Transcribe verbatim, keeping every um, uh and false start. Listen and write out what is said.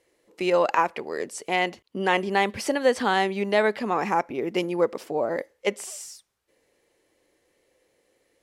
feel afterwards. And ninety-nine percent of the time, you never come out happier than you were before. It's